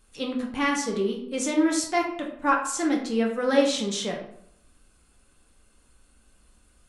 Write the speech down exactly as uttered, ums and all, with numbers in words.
in capacity is in respect of proximity of relationship.